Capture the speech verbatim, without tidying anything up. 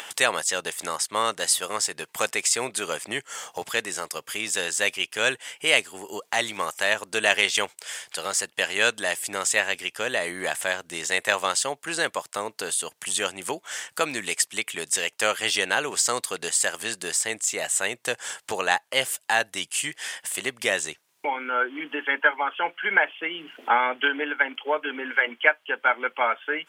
en matière de financement, d'assurance et de protection du revenu auprès des entreprises agricoles et agroalimentaires de la région. Durant cette période, la financière agricole a eu à faire des interventions plus importantes sur plusieurs niveaux, comme nous l'explique le directeur régional au Centre de services de Saint-Hyacinthe pour la F A D Q, Philippe Gazé. On a eu des interventions plus massives en deux mille vingt-trois deux mille vingt-quatre que par le passé